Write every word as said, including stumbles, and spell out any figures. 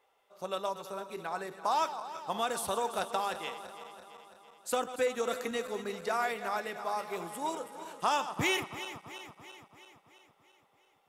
सल्लल्लाहु अलैहि वसल्लम की नाले पाक हमारे सरों का ताज है। सर पे जो रखने को मिल जाए नाले पाक के हुजूर, हाँ फिर